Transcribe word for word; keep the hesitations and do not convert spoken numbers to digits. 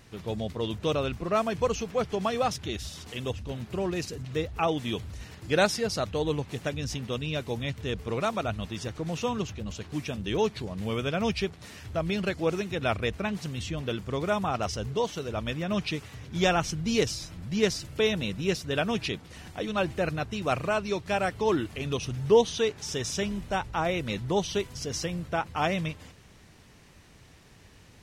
como productora del programa, y por supuesto May Vázquez en los controles de audio. Gracias a todos los que están en sintonía con este programa, Las Noticias Como Son, los que nos escuchan de ocho a nueve de la noche. También recuerden que la retransmisión del programa a las doce de la medianoche y a las diez, diez pe eme, diez de la noche. Hay una alternativa, Radio Caracol, en los doce sesenta a eme, doce sesenta a eme.